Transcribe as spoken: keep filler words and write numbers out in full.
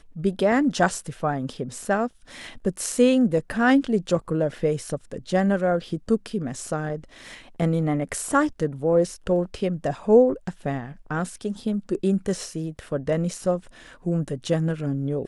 began justifying himself, but seeing the kindly jocular face of the general, he took him aside and in an excited voice told him the whole affair, asking him to intercede for Denisov, whom the general knew.